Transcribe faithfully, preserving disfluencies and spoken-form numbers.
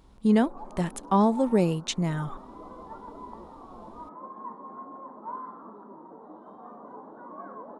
You know, that's all the rage now.